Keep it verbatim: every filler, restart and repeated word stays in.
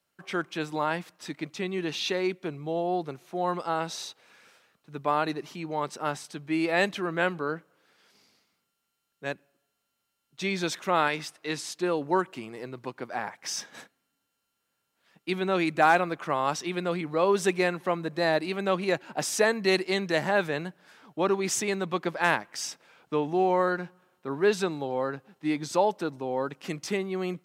church's life to continue to shape and mold and form us to the body that He wants us to be, and to remember that Jesus Christ is still working in the book of Acts. Even though He died on the cross, even though He rose again from the dead, even though He ascended into heaven, what do we see in the book of Acts? The Lord, the risen Lord, the exalted Lord, continuing